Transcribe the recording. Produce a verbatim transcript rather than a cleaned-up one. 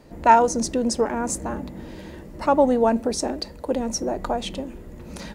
one thousand students were asked that. Probably one percent could answer that question.